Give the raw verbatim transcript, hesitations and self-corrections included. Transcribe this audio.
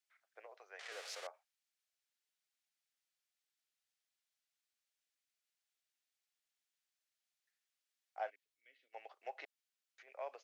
في نقطة زي كده بصراحة. يعني ماشي هُم مخ ممكن اه بس